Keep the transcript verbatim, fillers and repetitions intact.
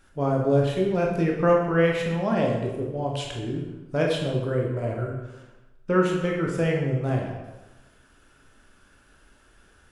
Why, bless you, let the appropriation land if it wants to. That's no great matter. There's a bigger thing than that.